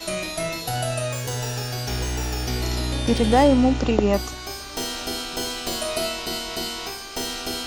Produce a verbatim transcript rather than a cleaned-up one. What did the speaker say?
Передай ему привет.